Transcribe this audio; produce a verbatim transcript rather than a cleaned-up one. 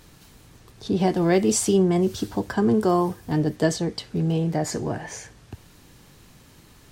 He had already seen many people come and go, and the desert remained as it was.